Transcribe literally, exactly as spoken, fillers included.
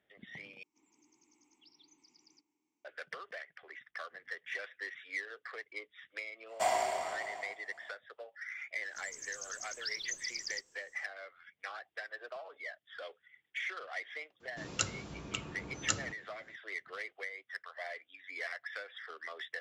agency, the Burbank Police Department, that just this year put its manual online and made it accessible. And I, there are other agencies that, that have not done it at all yet. So, sure, I think that the, the internet is obviously a great way to provide easy access for most